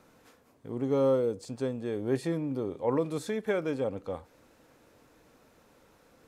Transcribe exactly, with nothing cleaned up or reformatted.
우리가 진짜 이제 외신도 언론도 수입해야 되지 않을까.